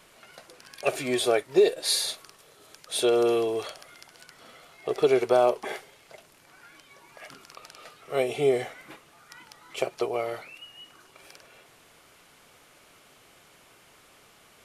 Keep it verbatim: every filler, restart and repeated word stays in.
a fuse like this. So I'll put it about right here. Chop the wire.